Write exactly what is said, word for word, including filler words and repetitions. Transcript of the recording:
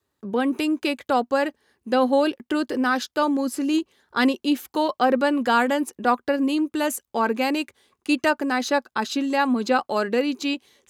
bunting cake topper, the whole truth नाश्तो muesli आनी IFFCO urban gardens डॉ नीम plus organic कीटक नाशक आशिल्ल्या म्हज्या ऑर्डरीची